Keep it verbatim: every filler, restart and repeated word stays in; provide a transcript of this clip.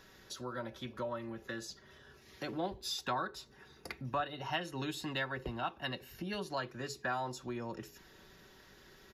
So we're gonna keep going with this. It won't start, but it has loosened everything up, and it feels like this balance wheel, it